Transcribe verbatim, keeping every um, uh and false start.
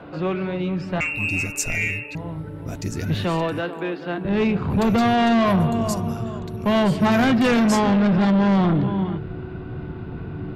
In dieser Zeit wart ihr sehr mächtig. Ey Khoda, با فرج امام زمان